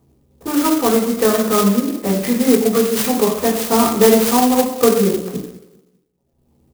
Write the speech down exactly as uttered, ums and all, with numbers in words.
Toujours pour l'éditeur Ricordi, elle publie les compositions pour clavecin d'Alessandro Poglietti.